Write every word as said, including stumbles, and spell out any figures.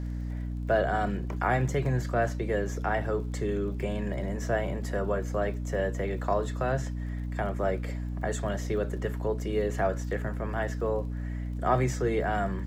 But um, I'm taking this class because I hope to gain an insight into what it's like to take a college class. Kind of like, I just want to see what the difficulty is, how it's different from high school. And obviously, um,